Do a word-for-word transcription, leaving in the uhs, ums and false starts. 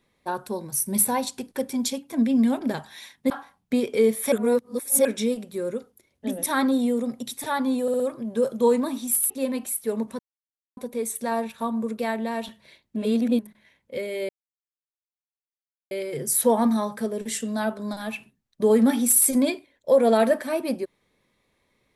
hayatı olmasın. Mesela hiç dikkatini çekti mi bilmiyorum da. Mesela bir e, Ferro'ya gidiyorum. Bir Evet. tane yiyorum, iki tane yiyorum. Do- doyma hissi yemek istiyorum. O patatesler, hamburgerler, ne bileyim, e, e, soğan halkaları, şunlar bunlar. Doyma hissini oralarda kaybediyor.